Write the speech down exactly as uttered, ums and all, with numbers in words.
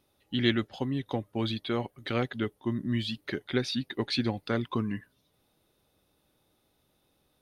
Il est le premier compositeur grec de musique classique occidentale connu.